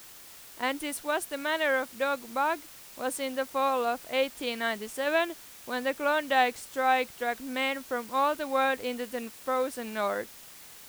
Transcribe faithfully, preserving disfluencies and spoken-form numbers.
And this was the manner of dog bug was in the fall of eighteen ninety-seven, when the Klondike strike dragged men from all the world into the frozen north.